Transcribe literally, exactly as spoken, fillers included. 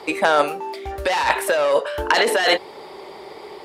come back. So I decided